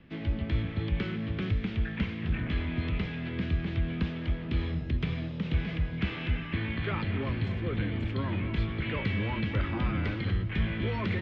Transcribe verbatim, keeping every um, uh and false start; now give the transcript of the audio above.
Got one foot in front, got one behind. Walking